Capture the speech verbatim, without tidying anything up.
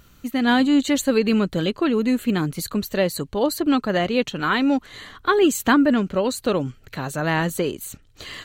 Iznenađujuće što vidimo toliko ljudi u financijskom stresu, posebno kada je riječ o najmu, ali i stambenom prostoru, kazala je Aziz.